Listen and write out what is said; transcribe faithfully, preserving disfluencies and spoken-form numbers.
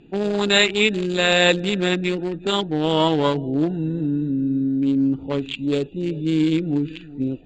إلا لمن ارتضى وهم من خشيته مشفقون